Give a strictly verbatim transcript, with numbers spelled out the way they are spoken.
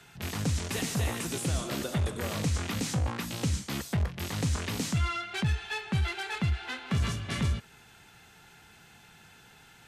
Dance, dance to the sound of the underground.